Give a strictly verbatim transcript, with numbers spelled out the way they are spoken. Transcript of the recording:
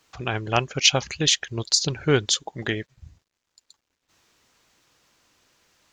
von einem landwirtschaftlich genutzten Höhenzug umgeben.